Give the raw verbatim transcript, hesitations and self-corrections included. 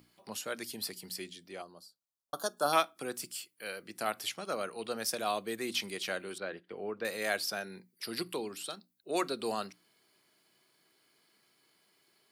Atmosferde kimse kimseyi ciddiye almaz. Fakat daha pratik e, bir tartışma da var. O da mesela A B D için geçerli özellikle. Orada eğer sen çocuk doğurursan orada doğan